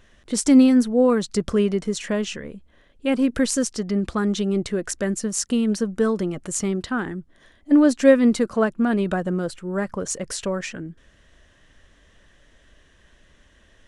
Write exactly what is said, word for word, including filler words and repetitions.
Justinian's wars depleted his treasury, yet he persisted in plunging into expensive schemes of building at the same time, and was driven to collect money by the most reckless extortion.